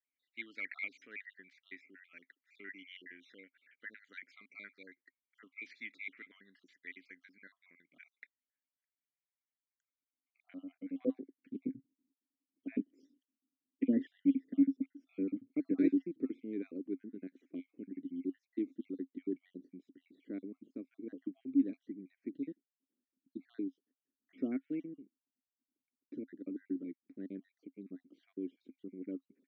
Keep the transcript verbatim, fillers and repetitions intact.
he was like isolated in space for like thirty years. So it's like sometimes like the risk you take for going into space, like there's no going back. Uh, well, it actually makes kind of sense. So I, I think personally that like within the next five hundred years, if we like do advance in space travel and stuff like that, it won't be that significant because traveling to like other like planets in like solar systems and whatever,